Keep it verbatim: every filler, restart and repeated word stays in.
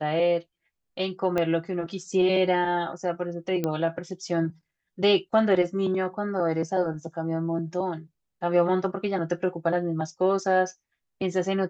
distraer, en comer lo que uno quisiera. O sea, por eso te digo, la percepción de cuando eres niño, a cuando eres adulto cambia un montón. Cambia un montón porque ya no te preocupan las mismas cosas, piensas en